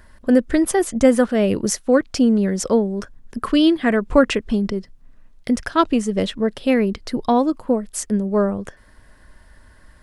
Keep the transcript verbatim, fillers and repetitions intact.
When the Princess Désirée was fourteen years old, the queen had her portrait painted, and copies of it were carried to all the courts in the world.